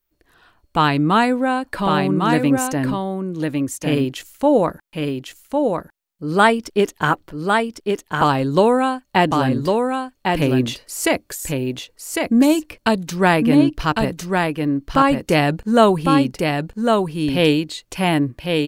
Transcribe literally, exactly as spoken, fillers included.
By Myra Cone, by Myra Livingston. Cone Livingston. Page four. Page four. Light It Up. Light It Up. By Laura Edland. By Laura Edland. Page six. Page six. Make a Dragon Make Puppet. A Dragon Puppet. By Deb Lougheed. By Deb Lougheed. Page ten. Page